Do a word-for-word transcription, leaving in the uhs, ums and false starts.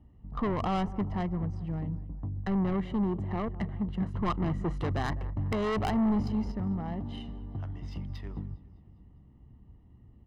Cool, I'll ask if Tiger wants to join. I know she needs help, and I just want my sister back. Babe, I miss you so much. I miss you too.